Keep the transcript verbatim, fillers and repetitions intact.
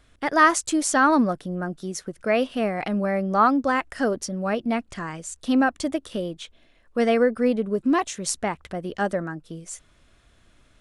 At last two solemn-looking monkeys with gray hair and wearing long black coats and white neckties came up to the cage, where they were greeted with much respect by the other monkeys.